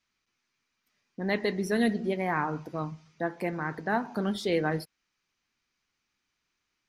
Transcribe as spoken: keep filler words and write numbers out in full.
Non ebbe bisogno di dire altro, perché Magda conosceva il